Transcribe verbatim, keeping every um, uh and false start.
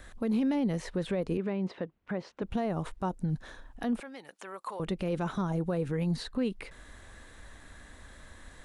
When Jimenez was ready, Rainsford pressed the play-off button, and for a minute the recorder gave a high, wavering squeak.